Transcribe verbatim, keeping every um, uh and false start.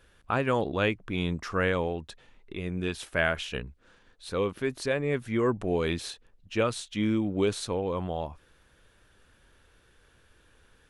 I don't like being trailed in this fashion. So if it's any of your boys, just you whistle them off.